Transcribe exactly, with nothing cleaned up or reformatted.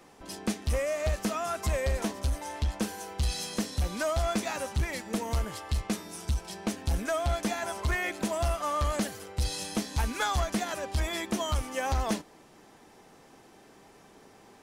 Heads or tails, I know I gotta pick one. I know I gotta pick one. I know I gotta pick one, y'all.